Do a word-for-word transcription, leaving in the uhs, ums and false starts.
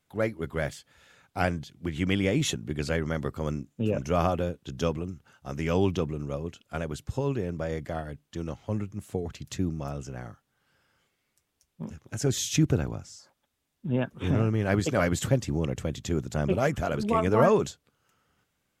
great regret and with humiliation, because I remember coming yeah. from Drogheda to Dublin on the old Dublin road, and I was pulled in by a guard doing one hundred forty-two miles an hour. That's how stupid I was. Yeah, you know what I mean. I was no, I was twenty-one or twenty-two at the time, but I thought I was king what, of the road.